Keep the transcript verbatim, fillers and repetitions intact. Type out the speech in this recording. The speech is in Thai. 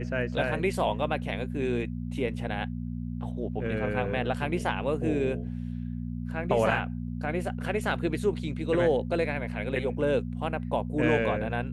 ใช่ใช่แล้วครั้งที่สองก็มาแข่งก็คือเทียนชนะโอ้โหผมนี่ค่อนข้างแม่นแล้วครั้งที่สามก็คือครั้งที่สามครั้งที่ครั้งที่สามคือไปสู้คิงพิโกโลก็เลยการแข่งขันก็เลยยกเลิกเพราะนับกอบกู้โลกก่อนนั้น